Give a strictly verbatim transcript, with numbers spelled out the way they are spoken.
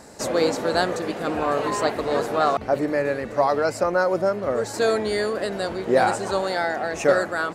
Ways for them to become more recyclable as well. Have you made any progress on that with them? Or? We're so new in that we yeah. this is only our, our sure. third round.